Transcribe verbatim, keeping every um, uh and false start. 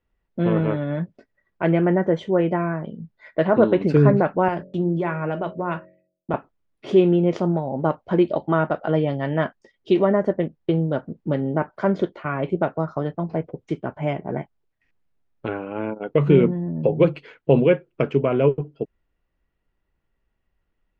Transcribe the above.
อืมอ่าฮะอันเนี้ยมันน่าจะช่วยได้แต่ถ้าอืมเกิดไปถึงซึ่งขั้นแบบว่ากินยาแล้วแบบว่าแบบเคมีในสมองแบบผลิตออกมาแบบอะไรอย่างนั้นน่ะคิดว่าน่าจะเป็นเป็นแบบเหมือนแบบขั้นสุดท้ายที่แบบว่าเขาจะต้องไปพบจิตแพทย์แล้วแหละอ่าก็อืคือผมก็มผมก็ปัจจุบันแล้ว